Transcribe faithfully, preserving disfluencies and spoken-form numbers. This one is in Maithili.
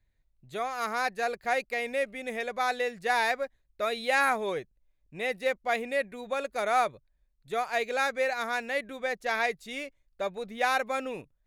जँ अहाँ जलखै कयने बिनु हेलबा लेल जायब तँ इयैह होयत, ने जे पहिने डूबल करब। जँ अगिला बेर अहाँ नहि डूबय चाहैत छी तँ बुधियार बनू।